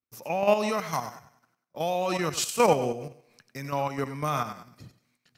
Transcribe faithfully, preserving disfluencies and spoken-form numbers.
with all your heart, all your soul, and all your mind.